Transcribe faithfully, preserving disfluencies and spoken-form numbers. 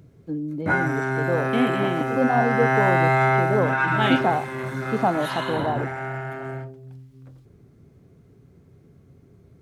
住んでるんですけど、うんうんまあ、国内旅行ですけど、はい、ピサ、ピサの斜塔がある